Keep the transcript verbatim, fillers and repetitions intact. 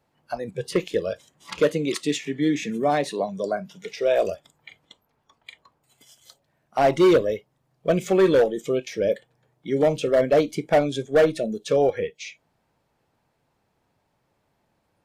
and in particular getting its distribution right along the length of the trailer. Ideally, when fully loaded for a trip, you want around eighty pounds of weight on the tow hitch.